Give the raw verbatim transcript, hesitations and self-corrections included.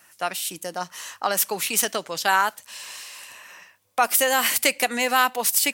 starší teda, ale zkouší se to pořád. Pak teda ty krmivá postřiky